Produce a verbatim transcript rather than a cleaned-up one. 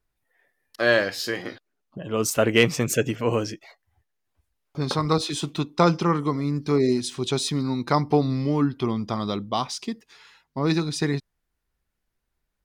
Eh, sì. Lo Star Game senza tifosi. Penso andassi su tutt'altro argomento e sfociassimo in un campo molto lontano dal basket, ma vedo che sei